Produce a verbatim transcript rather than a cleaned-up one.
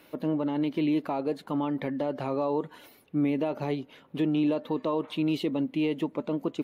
पतंग बनाने के लिए कागज, कमान, ठड्डा, धागा और मैदा खाई जो नीला, थोथा और चीनी से बनती है, जो पतंग को